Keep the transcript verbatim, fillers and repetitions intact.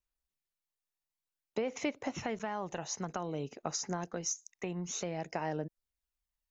Beth fydd pethau fel dros Nadolig os nag oes dim lle ar gael ynddynt?